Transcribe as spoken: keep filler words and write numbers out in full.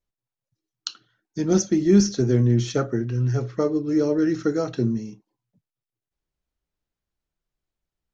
They must be used to their new shepherd and have probably already forgotten me.